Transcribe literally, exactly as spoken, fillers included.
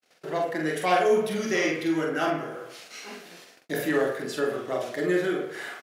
Republican, they try, oh, do they do a number if you're a conservative Republican?